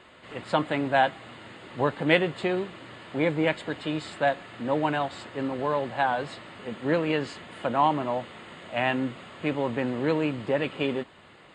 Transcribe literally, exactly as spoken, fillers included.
It's something that we're committed to. We have the expertise that no one else in the world has. It really is phenomenal, and people have been really dedicated.